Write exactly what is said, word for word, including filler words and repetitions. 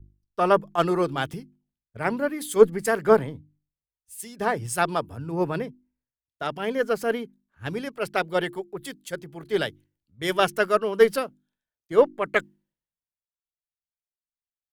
तलब अनुरोधमाथि राम्ररी सोचविचार गरेँ। सिधा हिसाबमा भन्नु हो भने तपाईँले जसरी हामीले प्रस्ताव गरेको उचित क्षतिपूर्तिलाई बेवास्ता गर्नुहुँदैछ त्यो पटक